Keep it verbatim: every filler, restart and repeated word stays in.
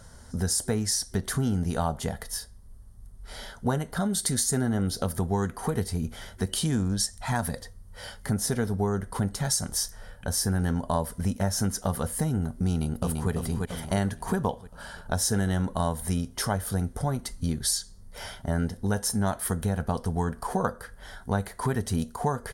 the space between the objects. When it comes to synonyms of the word quiddity, the Q's have it. Consider the word quintessence, a synonym of the essence of a thing meaning of quiddity, and quibble, a synonym of the trifling point use. And let's not forget about the word quirk. Like quiddity, quirk